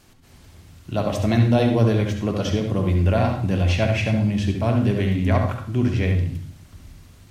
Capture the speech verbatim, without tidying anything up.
L'abastament d'aigua de l'explotació provindrà de la xarxa municipal de Bell-lloc d'Urgell.